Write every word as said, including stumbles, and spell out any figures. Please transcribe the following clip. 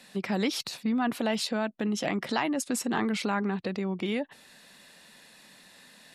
Annika Licht. Wie man vielleicht hört, bin ich ein kleines bisschen angeschlagen nach der D O G.